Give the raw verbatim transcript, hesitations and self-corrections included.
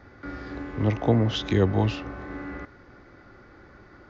наркомовский обоз